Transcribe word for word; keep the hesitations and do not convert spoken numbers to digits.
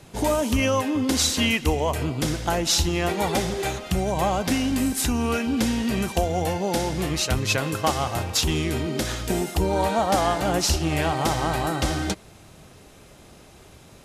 花香是恋爱声，满面春风，双双合唱有歌声。